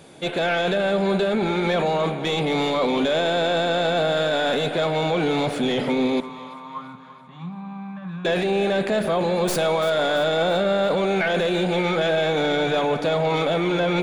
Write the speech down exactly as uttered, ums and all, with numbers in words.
على هدى من ربهم وأولئك هم المفلحون. الذين كفروا سواء عليهم أنذرتهم أم لم